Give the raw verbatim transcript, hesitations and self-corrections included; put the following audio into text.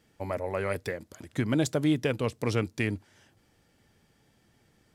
numerolla jo eteenpäin. kymmenestä viiteentoista prosenttiin